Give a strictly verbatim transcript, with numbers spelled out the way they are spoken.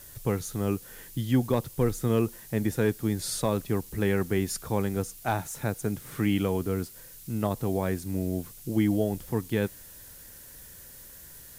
personal. You got personal and decided to insult your player base, calling us asshats and freeloaders. Not a wise move. We won't forget.